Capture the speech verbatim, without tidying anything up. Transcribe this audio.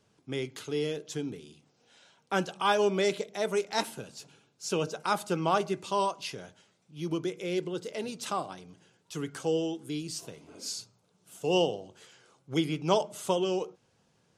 made clear to me, and I will make every effort so that after my departure you will be able at any time to recall these things. For we did not follow